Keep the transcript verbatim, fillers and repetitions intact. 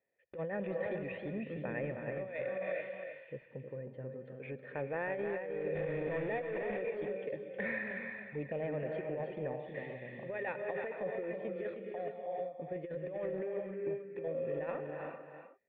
Dans l'industrie du film, c'est pareil, en fait. Qu'est-ce qu'on pourrait dire d'autre? Je travaille euh, dans l'aéronautique. Oui, dans l'aéronautique ou en finance. Voilà, en fait, on peut aussi dire en, on peut dire dans le ou dans la.